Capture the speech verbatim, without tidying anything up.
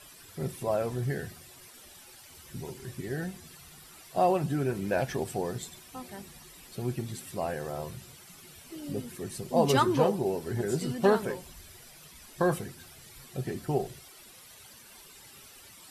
I'm going to fly over here. Come over here. Oh, I want to do it in a natural forest. Okay. So we can just fly around. Mm. Look for some... Oh, jungle. There's a jungle over here. Let's this is perfect. Jungle. Perfect. Okay, cool.